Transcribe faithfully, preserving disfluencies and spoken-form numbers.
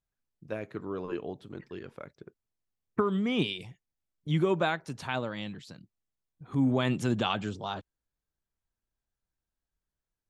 that could really ultimately affect it. For me, you go back to Tyler Anderson, who went to the Dodgers last